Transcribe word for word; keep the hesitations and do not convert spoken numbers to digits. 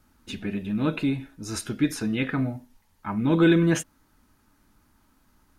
Теперь одинокий, заступиться некому, а много ли мне